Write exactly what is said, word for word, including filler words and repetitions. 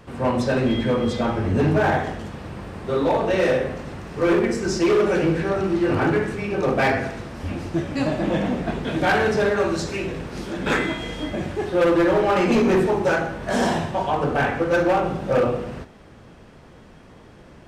from selling insurance companies. In fact, the law there prohibits the sale of an insurance within one hundred feet of a bank. You can't even sell it on the street. So they don't want any whiff of that on the bank. But that's one uh,